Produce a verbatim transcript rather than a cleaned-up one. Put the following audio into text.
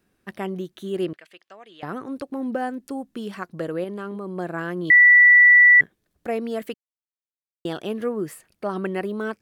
akan dikirim ke Victoria untuk membantu pihak berwenang memerangi. Premier Victoria Daniel Andrews telah menerima